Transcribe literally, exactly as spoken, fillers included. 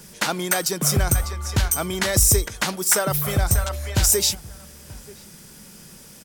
I'm in Argentina, I'm in S A, I'm with Sarafina. She say she